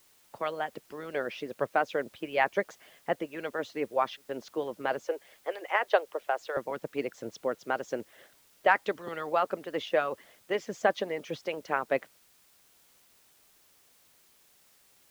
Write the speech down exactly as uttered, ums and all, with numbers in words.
Corlette Bruner. She's a professor in pediatrics at the University of Washington School of Medicine and an adjunct professor of orthopedics and sports medicine. Doctor Bruner, welcome to the show. This is such an interesting topic.